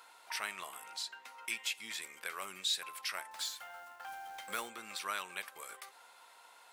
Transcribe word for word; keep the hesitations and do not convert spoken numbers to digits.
train lines, each using their own set of tracks. Melbourne's rail network